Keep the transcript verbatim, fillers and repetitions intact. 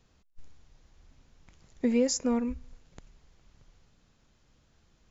вес норм